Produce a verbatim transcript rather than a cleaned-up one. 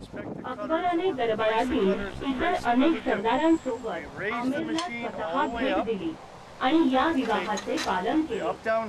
अकबराने दरबारातील इतर अनेक सरदारांसोबत आमेरला स्वतः भेट दिली आणि या विवाहाचे पालन केले.